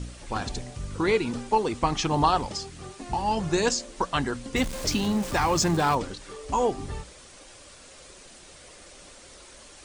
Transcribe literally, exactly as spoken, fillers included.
plastic, creating fully functional models. All this for under fifteen thousand dollars. Oh,